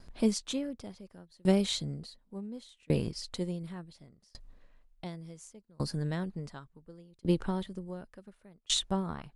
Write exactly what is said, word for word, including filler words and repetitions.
His geodetic observations were mysteries to the inhabitants, and his signals on the mountaintop were believed to be part of the work of a French spy.